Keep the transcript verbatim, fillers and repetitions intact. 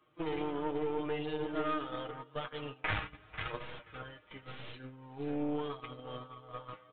من الأربع وصفات الزوار